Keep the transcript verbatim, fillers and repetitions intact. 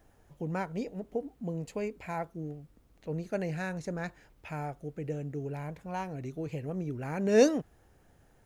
ขอบคุณมากนี่ปุ๊บมึงช่วยพากูตรงนี้ก็ในห้างใช่ไหมพากูไปเดินดูร้านข้างล่างหน่อยดิกูเห็นว่ามีอยู่ร้านนึง